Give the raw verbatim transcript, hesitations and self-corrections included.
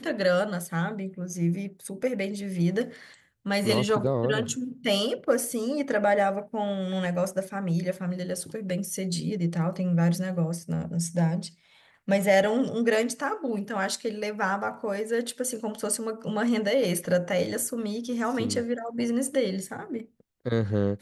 grana, sabe? Inclusive, super bem de vida. Mas ele Nossa, que da jogou hora. durante um tempo, assim, e trabalhava com um negócio da família. A família dele é super bem sucedida e tal, tem vários negócios na, na cidade. Mas era um, um grande tabu, então acho que ele levava a coisa, tipo assim, como se fosse uma, uma renda extra, até ele assumir que realmente ia Sim. virar o business dele, sabe? Aham.